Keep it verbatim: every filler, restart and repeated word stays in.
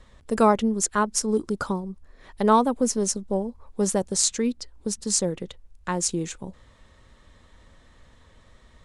The garden was absolutely calm, and all that was visible was that the street was deserted, as usual.